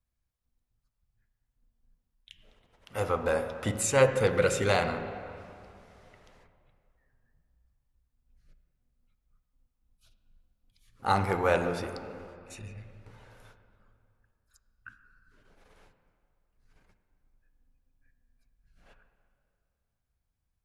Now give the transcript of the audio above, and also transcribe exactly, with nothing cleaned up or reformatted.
E vabbè, pizzetta e brasilena. Anche quello, sì. Sì, sì.